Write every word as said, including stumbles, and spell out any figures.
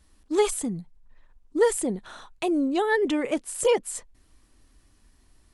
Listen, listen, and yonder it sits.